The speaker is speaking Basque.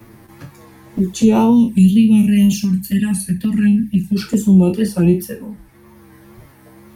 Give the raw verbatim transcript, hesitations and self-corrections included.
Gutxiago, irribarrea sortzera zetorren ikuskizun batez aritzeko.